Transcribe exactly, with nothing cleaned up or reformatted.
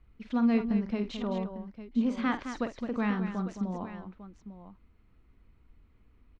He flung open the coach door, and his hat swept the ground once more.